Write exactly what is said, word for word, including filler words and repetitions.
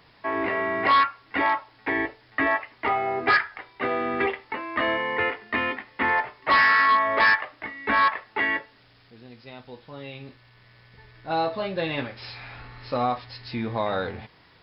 Here's an example playing uh, playing dynamics. Soft to hard.